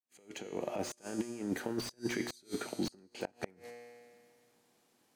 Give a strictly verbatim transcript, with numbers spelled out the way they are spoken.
photo are standing in concentric circles and clapping.